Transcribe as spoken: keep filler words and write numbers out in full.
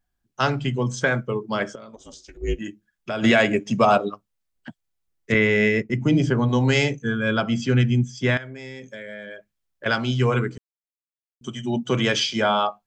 Anche i call center ormai saranno sostituiti dall'A I che ti parla. E, e quindi secondo me eh, la visione d'insieme è, è la migliore perché di tutto riesci a